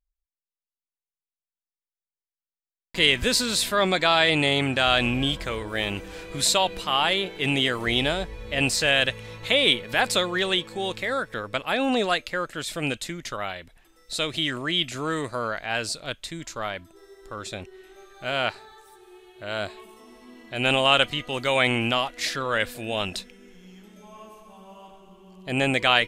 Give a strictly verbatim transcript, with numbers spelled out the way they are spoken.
Okay, this is from a guy named uh, Nico-Rin, who saw Pi in the arena and said, hey, that's a really cool character, but I only like characters from the two tribe. So he redrew her as a two tribe person. Uh, uh, and then a lot of people going, not sure if want. And then the guy